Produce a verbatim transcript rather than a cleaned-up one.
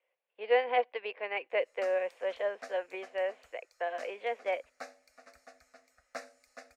You don't have to be connected to social services sector. It's just that